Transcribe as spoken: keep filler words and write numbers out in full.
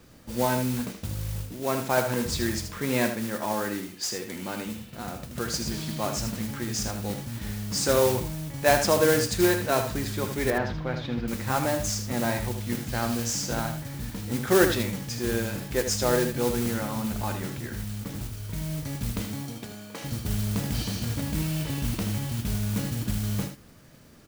one one five hundred series preamp and you're already saving money uh, versus if you bought something pre-assembled. So that's all there is to it. Uh, please feel free to ask questions in the comments, and I hope you found this uh, encouraging to get started building your own audio gear.